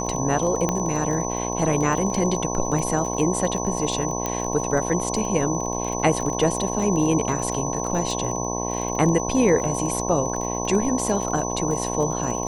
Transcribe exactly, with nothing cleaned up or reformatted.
to meddle in the matter had I not intended to put myself in such a position with reference to him as would justify me in asking the question. And the peer, as he spoke, drew himself up to his full height.